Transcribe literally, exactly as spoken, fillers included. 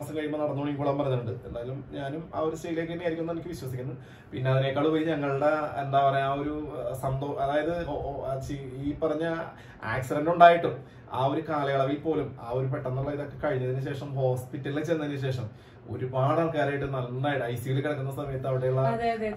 കഴിയുമ്പോൾ നടന്നുകൊണ്ടിരിക്കോളാൻ പറഞ്ഞിട്ടുണ്ട്. എന്തായാലും ഞാനും ആ ഒരു സ്റ്റേജിലേക്ക് തന്നെ ആയിരിക്കും എന്ന് എനിക്ക് വിശ്വസിക്കുന്നു. പിന്നെ അതിനേക്കാൾ ഉപരി ഞങ്ങളുടെ എന്താ പറയാ ഒരു സന്തോഷം, അതായത് ഈ പറഞ്ഞ ആക്സിഡന്റ് ഉണ്ടായിട്ടും ആ ഒരു കാലയളവിൽ പോലും ആ ഒരു പെട്ടെന്നുള്ള ഇതൊക്കെ കഴിഞ്ഞതിന് ശേഷം ഹോസ്പിറ്റലിൽ ചെന്നതിന് ശേഷം ഒരുപാട് ആൾക്കാരായിട്ട് നന്നായിട്ട് ഐ സിയിൽ കിടക്കുന്ന സമയത്ത് അവിടെയുള്ള